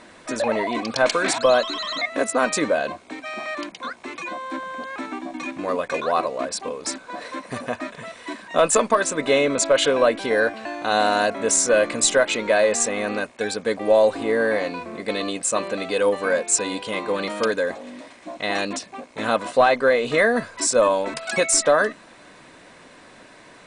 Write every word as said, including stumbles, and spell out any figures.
is when you're eating peppers, but it's not too bad. More like a waddle, I suppose. On some parts of the game, especially like here, uh, this uh, construction guy is saying that there's a big wall here and you're going to need something to get over it so you can't go any further. And you have a flag right here, so hit start.